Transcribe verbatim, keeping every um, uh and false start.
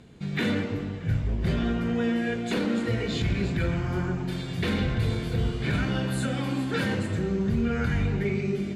Got some friends to remind me